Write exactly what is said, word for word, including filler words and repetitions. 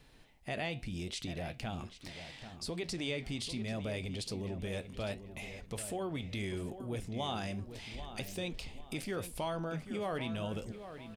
at ag p h d dot com. So we'll get to the Ag P H D mailbag in just a little bit, but before we do, with Lyme, I think if you're a farmer, you already know that